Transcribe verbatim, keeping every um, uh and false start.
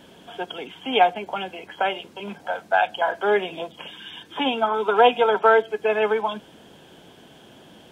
Possibly see. I think one of the exciting things about backyard birding is seeing all the regular birds, but then every once